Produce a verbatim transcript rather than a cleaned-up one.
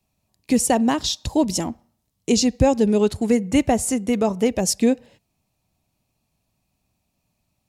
que ça marche trop bien. Et j'ai peur de me retrouver dépassée, débordée parce que